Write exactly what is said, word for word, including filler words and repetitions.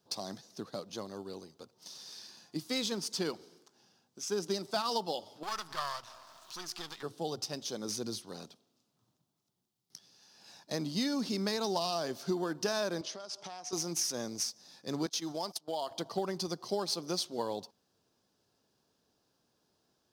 time throughout Jonah, really. But Ephesians two. This is the infallible Word of God. Please give it your full attention as it is read. And you he made alive, who were dead in trespasses and sins, in which you once walked according to the course of this world,